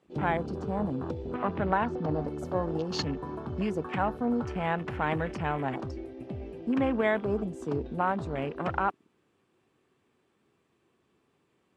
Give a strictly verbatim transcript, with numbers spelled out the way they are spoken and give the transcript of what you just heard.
prior to tanning, or for last-minute exfoliation, use a California Tan Primer Towelette. You may wear a bathing suit, lingerie, or op